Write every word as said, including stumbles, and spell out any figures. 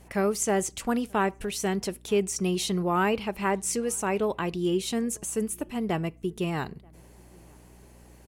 Coe says twenty-five percent of kids nationwide have had suicidal ideations since the pandemic began.